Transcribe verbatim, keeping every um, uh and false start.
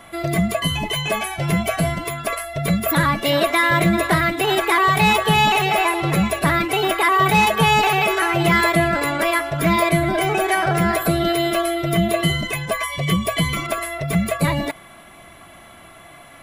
साडे दारू कांडी करके कांडी करके माया रोया जरूर सी।